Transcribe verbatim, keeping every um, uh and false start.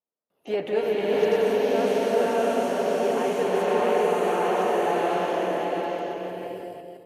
Wir dürfen nicht zulassen, dass die eigene